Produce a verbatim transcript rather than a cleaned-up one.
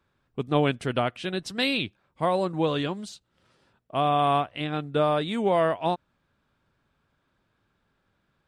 with no introduction. It's me, Harland Williams, uh, and uh, you are on